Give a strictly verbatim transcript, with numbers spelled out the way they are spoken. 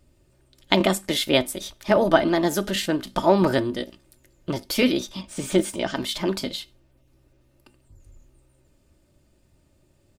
Ein Gast beschwert sich. Herr Ober, in meiner Suppe schwimmt Baumrinde. Natürlich, Sie sitzen ja auch am Stammtisch.